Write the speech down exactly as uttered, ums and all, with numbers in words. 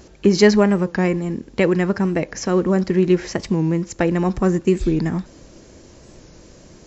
is just one of a kind and that would never come back. So I would want to relive such moments, but in a more positive way now.